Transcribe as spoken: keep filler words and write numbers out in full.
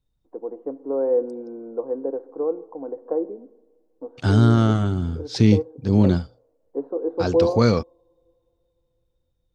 Por ejemplo, el, los Elder Scrolls como el Skyrim. No sé Ah, si, sí, de una. Eso, eso Alto puedo, juego.